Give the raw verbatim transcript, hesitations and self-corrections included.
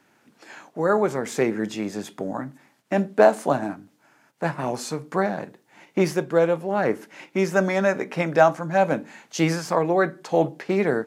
Where was our Savior Jesus born? In Bethlehem, the house of bread. He's the bread of life. He's the manna that came down from heaven. Jesus, our Lord, told Peter